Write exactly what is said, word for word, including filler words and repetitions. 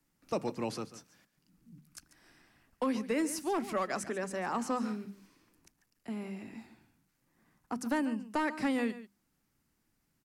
på ett bra sätt? Oj, det är en svår fråga skulle jag säga. Alltså, eh, att vänta kan ju